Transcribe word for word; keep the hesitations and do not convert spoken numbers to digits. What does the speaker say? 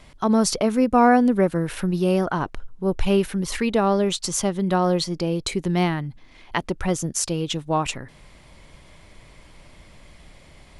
Almost every bar on the river from Yale up will pay from three dollars to seven dollars a day to the man at the present stage of water.